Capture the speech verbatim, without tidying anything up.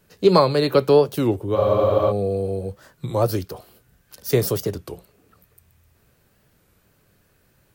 今アメリカと中国がまずいと、戦争してると。